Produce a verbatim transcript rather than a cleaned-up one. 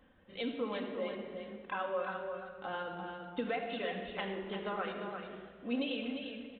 influencing our um, direction and design. We need